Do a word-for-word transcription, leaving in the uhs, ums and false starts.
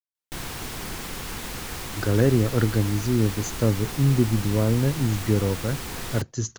Galeria organizuje wystawy indywidualne i zbiorowe artystów